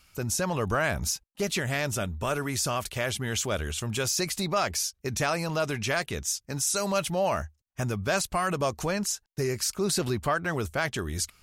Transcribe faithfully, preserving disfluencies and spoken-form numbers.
than similar brands. Get your hands on buttery soft cashmere sweaters from just sixty bucks, Italian leather jackets, and so much more. And the best part about Quince, they exclusively partner with factories.